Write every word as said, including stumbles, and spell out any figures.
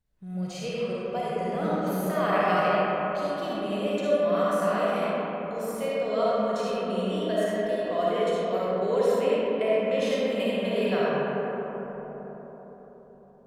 मुझे खुद पर इतना गुस्सा आ रहा है क्योंकि मेरे जो मार्क्स आए हैं उससे तो अब मुझे मेरी पसंद के कॉलेज और कोर्स में एडमिशन भी नहीं मिलेगा।